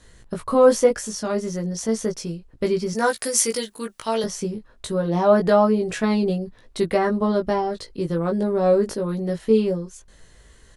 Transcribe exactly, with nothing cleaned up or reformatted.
Of course, exercise is a necessity, but it is not considered good policy to allow a dog in training to gambol about either on the roads or in the fields.